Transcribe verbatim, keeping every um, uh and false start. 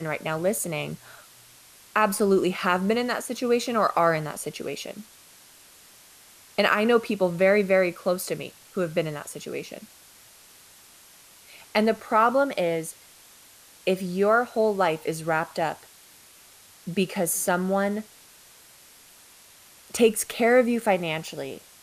right now listening absolutely have been in that situation or are in that situation. And I know people very, very close to me who have been in that situation. And the problem is, if your whole life is wrapped up because someone takes care of you financially